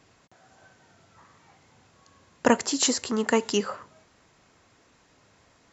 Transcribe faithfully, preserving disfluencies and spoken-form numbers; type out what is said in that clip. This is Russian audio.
практически никаких